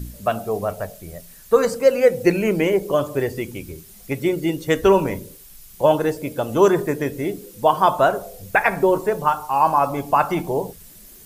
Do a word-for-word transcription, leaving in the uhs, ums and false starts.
बन के उभर सकती है। तो इसके लिए दिल्ली में एक कॉन्स्पिरेसी की गई कि जिन जिन क्षेत्रों में कांग्रेस की कमजोर स्थिति थी वहां पर बैकडोर से आम आदमी पार्टी को